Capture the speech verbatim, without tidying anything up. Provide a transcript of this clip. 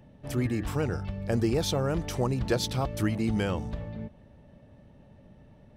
three D printer, and the S R M twenty desktop three D mill.